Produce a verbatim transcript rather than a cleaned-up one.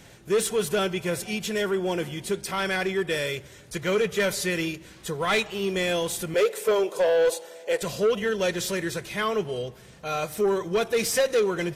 This was done because each and every one of you took time out of your day to go to Jeff City, to write emails, to make phone calls, and to hold your legislators accountable uh, for what they said they were going to do.